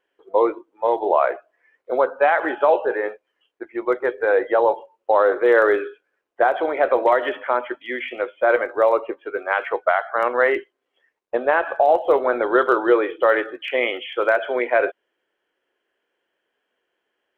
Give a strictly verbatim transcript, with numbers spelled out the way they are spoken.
mobilized. And what that resulted in, if you look at the yellow bar there, is that's when we had the largest contribution of sediment relative to the natural background rate. And that's also when the river really started to change. So that's when we had a